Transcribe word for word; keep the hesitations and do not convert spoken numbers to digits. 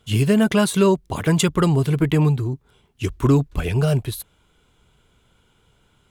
ఏదైనా క్లాసులో పాఠం చెప్పడం మొదలుపెట్టే ముందు ఎప్పుడూ భయంగా అనిపిస్తుంది.